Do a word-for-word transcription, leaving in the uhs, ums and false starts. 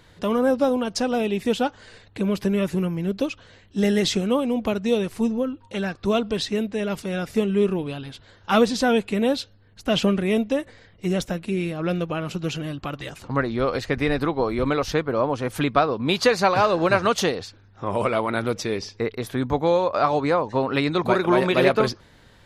Una anécdota de una charla deliciosa que hemos tenido hace unos minutos. Le lesionó en un partido de fútbol el actual presidente de la Federación, Luis Rubiales. A ver si sabes quién es. Está sonriente y ya está aquí hablando para nosotros en el partidazo. Hombre, yo es que tiene truco, yo me lo sé, pero vamos, he flipado. Michel Salgado, buenas noches. Hola, buenas noches. Eh, estoy un poco agobiado con, leyendo el currículum, vaya, Miguelito. Vaya,